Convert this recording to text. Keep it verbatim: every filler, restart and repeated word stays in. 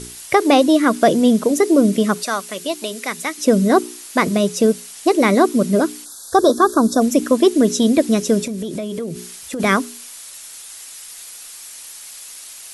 Các bé đi học vậy mình cũng rất mừng vì học trò phải biết đến cảm giác trường lớp, bạn bè chứ, nhất là lớp một nữa. Các biện pháp phòng chống dịch Covid mười chín được nhà trường chuẩn bị đầy đủ, chu đáo.